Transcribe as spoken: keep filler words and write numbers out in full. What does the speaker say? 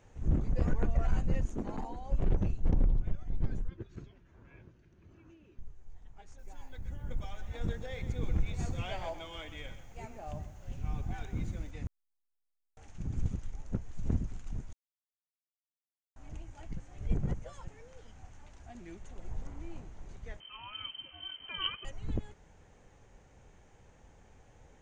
We've been working on this all week. I said something to Kurt about it the other day too, and he's, I have no idea. Yeah, go. Oh, good. He's going to get. A new toy for me. To get.